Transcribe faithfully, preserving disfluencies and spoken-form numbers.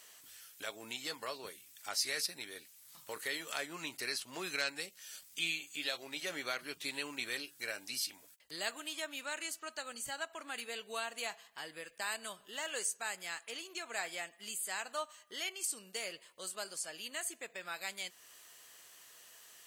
Lagunilla en Broadway, hacia ese nivel. Porque hay, hay un interés muy grande y, y Lagunilla, mi barrio, tiene un nivel grandísimo. Lagunilla, mi barrio es protagonizada por Maribel Guardia, Albertano, Lalo España, El Indio Bryan, Lizardo, Lenny Sundel, Osvaldo Salinas y Pepe Magaña.